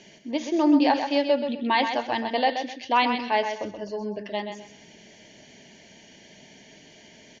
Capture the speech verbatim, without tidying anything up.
Wissen um die Affäre blieb meist auf einen relativ kleinen Kreis von Personen begrenzt.